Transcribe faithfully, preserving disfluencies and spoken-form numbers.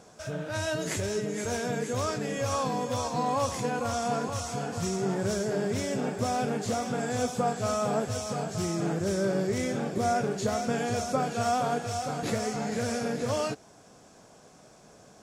خیر دنیا و آخرت زیر این پرچم فقط، زیر این پرچم فقط خیر دنیا.